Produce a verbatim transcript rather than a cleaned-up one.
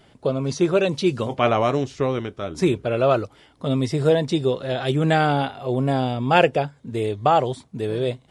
Cuando mis hijos eran chicos... ¿O para lavar un straw de metal? Sí, para lavarlo. Cuando mis hijos eran chicos, eh, hay una, una marca de bottles de bebé